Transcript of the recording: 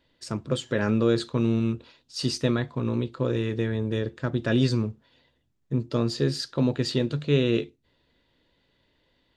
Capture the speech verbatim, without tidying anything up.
están prosperando es con un sistema económico de, de vender capitalismo. Entonces, como que siento que